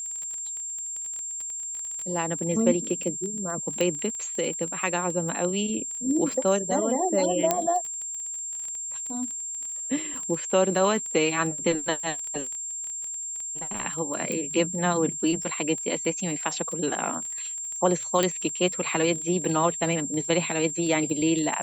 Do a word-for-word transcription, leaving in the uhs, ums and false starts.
لأ أنا بالنسبة لي وأنتِ؟ كيكة دي مع كوباية بيبس تبقى حاجة عظمة أوي، إمم، وفطار بيبس لا، دوّة لا، لا، لا، يعني لأ. إمم. وفطار دوّة عندنا لأ هو الجبنة والبيض والحاجات دي أساسي ما ينفعش آكل خالص، خالص كيكات والحلويات دي بالنهار تمامًا، بالنسبة لي الحلويات دي يعني بالليل لأ.